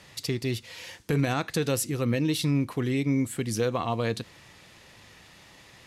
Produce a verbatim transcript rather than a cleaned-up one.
tätig, bemerkte, dass ihre männlichen Kollegen für dieselbe Arbeit